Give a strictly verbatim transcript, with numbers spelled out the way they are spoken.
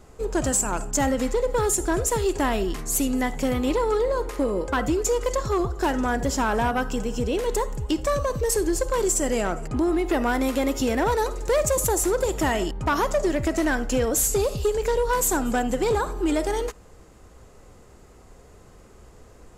කොටසක් ජලවිදුලි පහසුකම් සහිතයි. සින්නක්කර නිරවුල් ලොප්පු. පදිංචියකට හෝ කර්මාන්ත ශාලාවක් ඉදිකිරීමටත් ඉතාමත්ම සුදුසු පරිසරයක්. භූමි ප්‍රමාණය ගැන කියනවා නම් පර්චස් අසූ දෙකයි. පහත දුරකථන අංකය ඔස්සේ හිමිකරු හා සම්බන්ධ වෙලා මිල ගණන්